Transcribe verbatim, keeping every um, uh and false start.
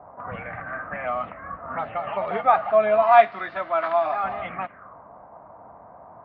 Se on. Se on hyvä, että oli olla aituri sen verran alla.